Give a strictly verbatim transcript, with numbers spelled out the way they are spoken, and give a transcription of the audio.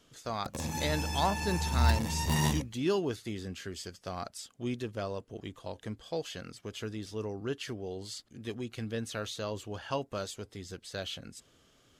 thoughts. And oftentimes, to deal with these intrusive thoughts, we develop what we call compulsions, which are these little rituals that we convince ourselves will help us with these obsessions.